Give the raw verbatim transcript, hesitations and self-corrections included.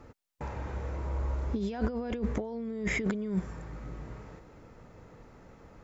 я говорю полную фигню